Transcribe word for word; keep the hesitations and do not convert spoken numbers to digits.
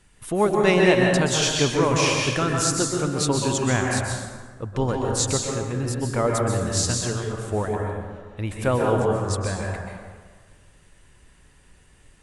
Before the bayonet touched Gavroche, the gun slipped from the soldier's grasp. A bullet had struck the invincible guardsman in the center of the forehead, and he fell over on his back.